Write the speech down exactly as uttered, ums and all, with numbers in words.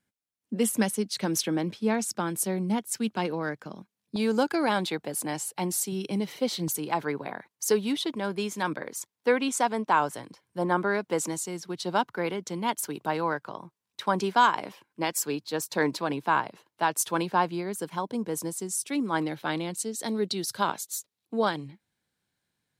This message comes from N P R sponsor NetSuite by Oracle. You look around your business and see inefficiency everywhere, so you should know these numbers. thirty-seven thousand, the number of businesses which have upgraded to NetSuite by Oracle. twenty-five, NetSuite just turned twenty-five. That's twenty-five years of helping businesses streamline their finances and reduce costs. One.